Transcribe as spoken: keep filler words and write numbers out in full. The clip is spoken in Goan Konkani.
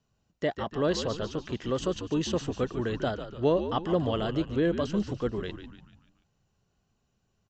ते आपलोय स्वताचो कितलोसोच पयसो फुकट उडयतात व आपलो मोलादीक वेळपासून फुकट उडयतात.